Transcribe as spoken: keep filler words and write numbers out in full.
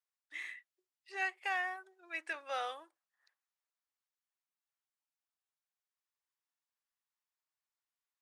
Chocada, muito bom.